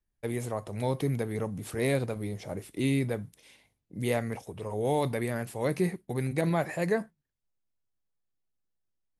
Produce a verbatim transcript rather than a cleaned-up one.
ده بيزرع طماطم، ده بيربي فراخ، ده بي- مش عارف ايه، ده بيعمل خضروات، ده بيعمل فواكه، وبنجمع الحاجة.